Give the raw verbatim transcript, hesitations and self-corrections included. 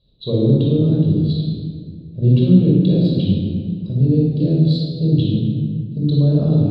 So I went to an oculist, and he turned a gas engine, I mean a gas engine, into my eye.